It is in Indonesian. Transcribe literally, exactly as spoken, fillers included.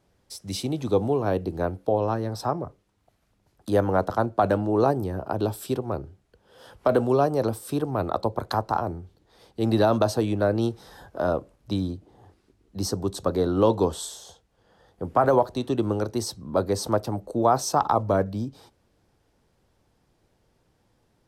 Di sini juga mulai dengan pola yang sama. Ia mengatakan pada mulanya adalah firman. Pada mulanya adalah firman atau perkataan. Yang di dalam bahasa Yunani uh, di, disebut sebagai logos. Yang pada waktu itu dimengerti sebagai semacam kuasa abadi